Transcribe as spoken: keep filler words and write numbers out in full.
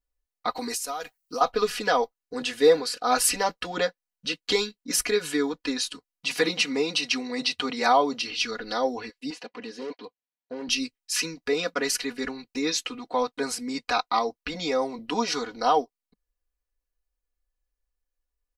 A começar lá pelo final, onde vemos a assinatura de quem escreveu o texto. Diferentemente de um editorial de jornal ou revista, por exemplo, onde se empenha para escrever um texto do qual transmita a opinião do jornal,